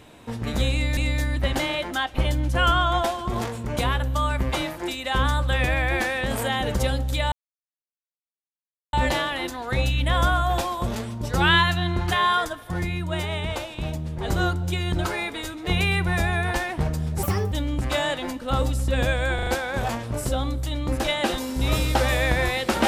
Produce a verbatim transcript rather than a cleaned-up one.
The year they made my Pinto, got it for fifty dollars at a junkyard out in Reno. Driving down the freeway, I look in the rearview mirror. Something's getting closer. Something's getting nearer. It's